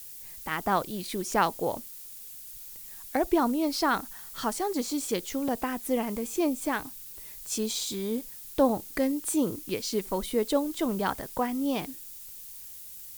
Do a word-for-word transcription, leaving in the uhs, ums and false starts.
达到艺术效果。而表面上好像只是写出了大自然的现象，其实动跟静也是佛学中重要的观念。